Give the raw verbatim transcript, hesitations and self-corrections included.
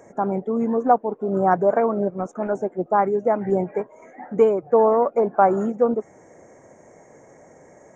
También tuvimos la oportunidad de reunirnos con los secretarios de Ambiente de todo el país, donde